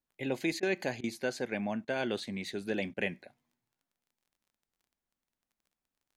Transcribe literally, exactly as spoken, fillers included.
El oficio de cajista se remonta a los inicios de la imprenta.